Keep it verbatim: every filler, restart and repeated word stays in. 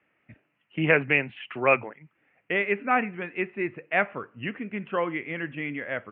He has been struggling. It's not he's been. It's his effort. You can control your energy and your effort.